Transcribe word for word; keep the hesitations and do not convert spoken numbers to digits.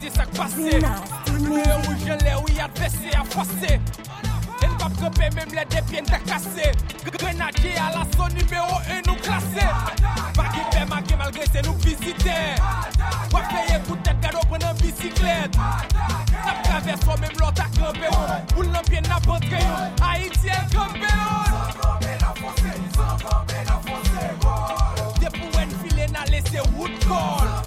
C'est ça qui passe. Mais où je l'ai, oui, adversaire à forcer. Et ne pas camper, même les deux pieds de casser. Grenadier à l'assaut numéro un, nous classer. Pas qui fait marquer malgré c'est nous visiter. On va payer pour tête cadeau prendre une bicyclette. N'a traversé même l'autre à camper. Pour l'empire n'a pas entré. Haïti est campé. Sans camper la foncée, sans camper la foncée. Des pour une file n'a laissé route call.